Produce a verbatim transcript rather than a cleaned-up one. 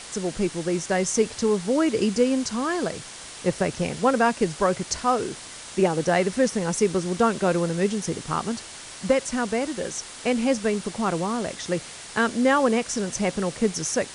Several people these days seek to avoid E D entirely, if they can. One of our kids broke a toe the other day. The first thing I said was, well, don't go to an emergency department. That's how bad it is, and has been for quite a while, actually. Um, now when accidents happen or kids are sick,